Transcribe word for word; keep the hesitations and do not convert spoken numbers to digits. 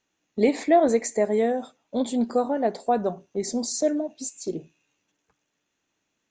Les fleurs extérieures ont une corolle à trois dents et sont seulement pistillées.